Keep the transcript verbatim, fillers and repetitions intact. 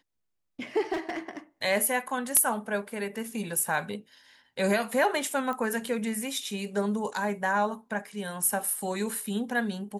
Essa é a condição pra eu querer ter filho, sabe? Eu real- realmente foi uma coisa que eu desisti, dando ai, dar aula pra criança foi o fim pra mim,